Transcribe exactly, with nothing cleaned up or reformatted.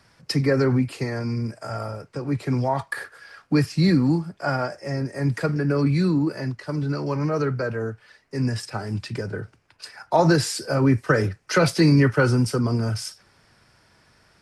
together we can uh, that we can walk with you uh, and and come to know you and come to know one another better in this time together. All this uh, we pray, trusting in your presence among us.